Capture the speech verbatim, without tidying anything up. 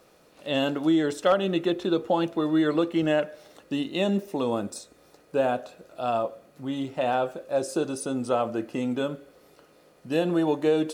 And we are starting to get to the point where we are looking at the influence that uh, we have as citizens of the kingdom. Then we will go